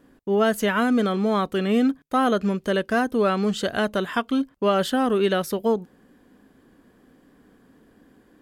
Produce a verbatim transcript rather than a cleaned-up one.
واسعة من المواطنين طالت ممتلكات ومنشآت الحقل وأشاروا إلى سقوط